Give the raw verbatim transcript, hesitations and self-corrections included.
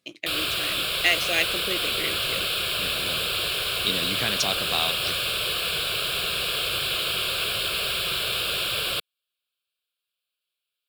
every time. And so I completely agree with you. Yeah, you know, you kind of talk about like